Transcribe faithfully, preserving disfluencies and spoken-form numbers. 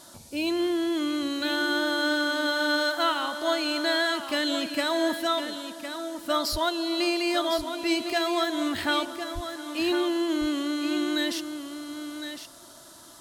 إنا أعطيناك الكوثر فصل لربك وانحر.